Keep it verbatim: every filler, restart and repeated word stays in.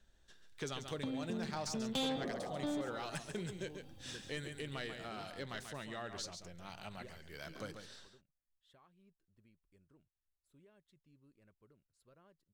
Because I'm putting one in the house and I'm putting like a twenty footer out in, in, in my uh, in my front yard or something. I, I'm not going to do that. But Shaheed Dweep என்றும் சுயாட்சி தீவு எனப்படும் ஸ்வராஜ்